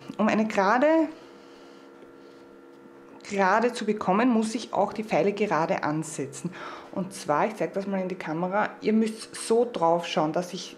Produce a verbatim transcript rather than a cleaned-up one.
Um eine gerade, gerade zu bekommen, muss ich auch die Feile gerade ansetzen. Und zwar, ich zeige das mal in die Kamera, ihr müsst so drauf schauen, dass ich